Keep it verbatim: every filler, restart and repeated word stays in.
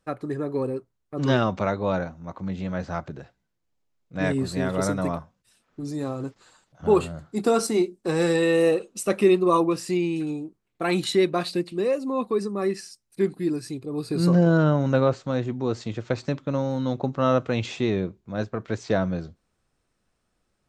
rápido mesmo agora, à noite. Não, para agora, uma comidinha mais rápida. Né, Isso, cozinhar isso, pra agora você não não, ter que ó. cozinhar, né? Poxa, Ah, então assim, é, você tá querendo algo assim pra encher bastante mesmo ou uma coisa mais tranquila assim pra você só? não, um negócio mais de boa, assim. Já faz tempo que eu não, não compro nada pra encher, mais pra apreciar mesmo.